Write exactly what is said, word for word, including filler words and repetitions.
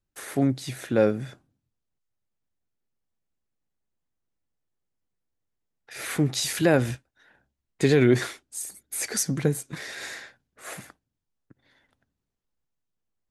Funky Flav. Funky Flav. Déjà, le. C'est quoi ce blaze?